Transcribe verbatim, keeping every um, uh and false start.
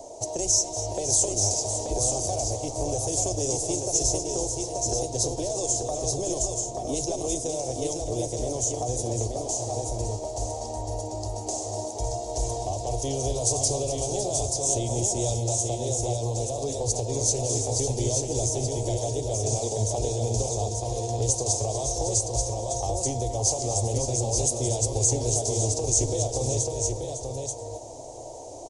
Tres personas Guadalajara registra un descenso de doscientos sesenta desempleados, es menos, y es la provincia de la región en la que menos ha descendido. A partir de las ocho de la mañana se inician las tareas de aglomerado y posterior señalización vial de la céntrica calle Cardenal González de Mendoza. Estos trabajos, a fin de causar las menores molestias posibles a conductores y peatones,